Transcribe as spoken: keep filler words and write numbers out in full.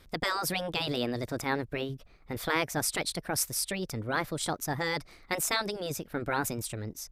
The bells ring gaily in the little town of Brieg, and flags are stretched across the street, and rifle shots are heard, and sounding music from brass instruments.